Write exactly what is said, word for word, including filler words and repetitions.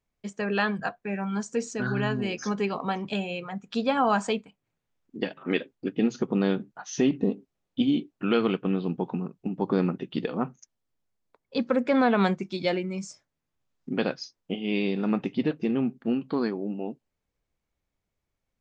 esté blanda, pero no estoy segura Ah, de, ¿cómo te digo? Man- eh, mantequilla o aceite. ya, mira, le tienes que poner aceite y luego le pones un poco, ma- un poco de mantequilla, ¿va? ¿Y por qué no la mantequilla al inicio? Verás, eh, la mantequilla tiene un punto de humo